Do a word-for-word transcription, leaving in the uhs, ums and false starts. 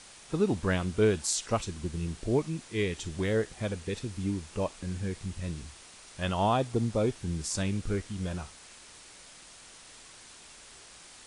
The little brown bird strutted with an important air to where it had a better view of Dot and her companion, and eyed them both in the same perky manner.